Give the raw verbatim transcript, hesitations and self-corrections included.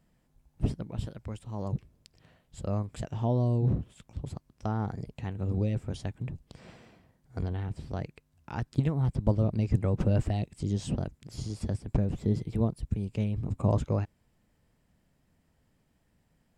set the, set the brush to hollow. So set the hollow, close up that, and it kind of goes away for a second. And then I have to like, I, you don't have to bother about making it all perfect. You just like, this is testing purposes. If you want to play a game, of course, go ahead.